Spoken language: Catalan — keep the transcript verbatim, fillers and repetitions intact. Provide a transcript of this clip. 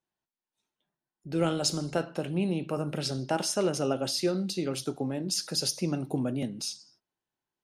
Durant l'esmentat termini poden presentar-se les al·legacions i els documents que s'estimen convenients.